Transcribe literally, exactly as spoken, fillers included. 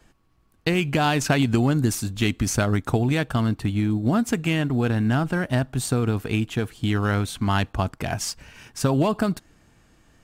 Hey guys, how you doing? This is J P Sarikolia coming to you once again with another episode of Age of Heroes, my podcast. So welcome to